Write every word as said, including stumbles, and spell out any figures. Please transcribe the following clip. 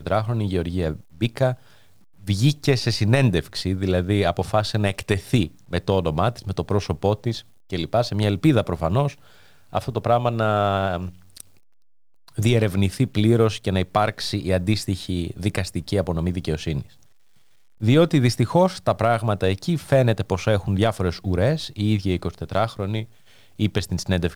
τετράχρονη Γεωργία Μπίκα βγήκε σε συνέντευξη, δηλαδή αποφάσισε να εκτεθεί με το όνομά της, με το πρόσωπό της κλπ. Σε μια ελπίδα προφανώς αυτό το πράγμα να διερευνηθεί πλήρως και να υπάρξει η αντίστοιχη δικαστική απονομή δικαιοσύνης. Διότι δυστυχώς τα πράγματα εκεί φαίνεται πως έχουν διάφορες ουρές. Η ίδια η εικοσιτετράχρονη είπε στην συνέντευξη